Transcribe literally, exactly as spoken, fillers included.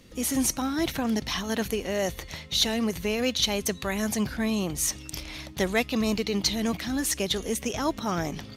is inspired from the palette of the earth, shown with varied shades of browns and creams. The recommended internal colour schedule is the Alpine.